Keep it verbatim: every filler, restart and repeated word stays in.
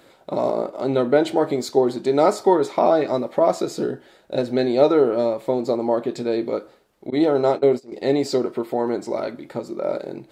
Uh, on their benchmarking scores, it did not score as high on the processor as many other uh, phones on the market today, but we are not noticing any sort of performance lag because of that. And